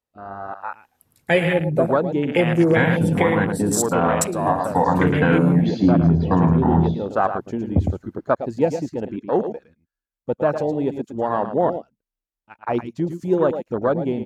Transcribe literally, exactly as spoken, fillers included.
I heard The that one game everyone has Ash carried one is uh, for under ten receivers from the really get those opportunities for Cooper Kupp because yes, he's going to be open, but that's only if it's one on one. I do feel like the run game